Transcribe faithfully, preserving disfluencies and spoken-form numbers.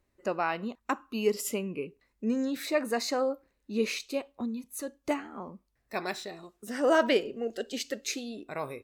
tetování a piercingy. Nyní však zašel ještě o něco dál. Kam šel? Z hlavy mu totiž trčí rohy.